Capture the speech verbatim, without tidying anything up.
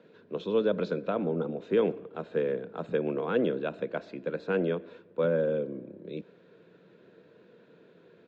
Nosotros ya presentamos una moción hace, hace unos años, ya hace casi tres años, pues... Y